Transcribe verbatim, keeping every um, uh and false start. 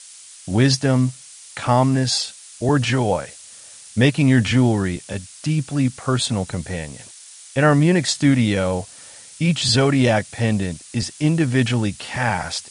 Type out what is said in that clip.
wisdom, calmness, or joy, making your jewelry a deeply personal companion. In our Munich studio, each zodiac pendant is individually cast